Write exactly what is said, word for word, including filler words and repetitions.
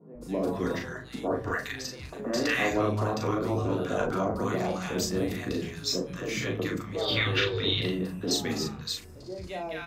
Butcher, Brickasine. Today I want to talk a little bit about rifle apps and advantages that should give them a huge lead in the space industry.